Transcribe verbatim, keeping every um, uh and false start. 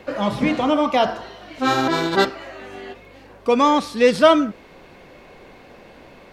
Ensuite, en avant quatre. Commencent les hommes